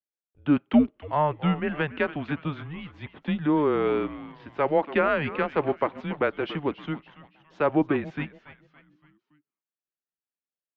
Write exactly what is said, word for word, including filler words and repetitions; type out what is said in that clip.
de tout en deux mille vingt-quatre aux États-Unis. Il dit, écoutez, là, euh, c'est de savoir quand et quand ça va partir, ben attachez votre sucre, ça va baisser.